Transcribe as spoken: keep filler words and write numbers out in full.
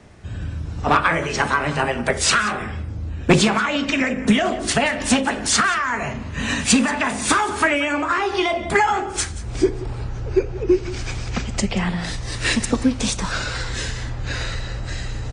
Aber alle diese Verräter werden bezahlen. Mit ihrem eigenen Blut werden sie bezahlen. Sie werden saufen in ihrem eigenen Blut. Bitte gerne. Jetzt beruhig dich doch.